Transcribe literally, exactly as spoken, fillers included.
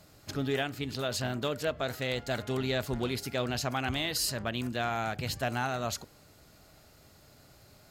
Conduiran fins les dotze per fer tertúlia futbolística una setmana més. Venim d'aquesta anada dels